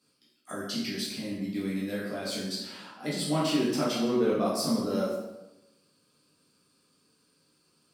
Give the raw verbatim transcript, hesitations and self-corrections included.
our teachers can be doing in their classrooms. I just want you to touch a little bit about some of the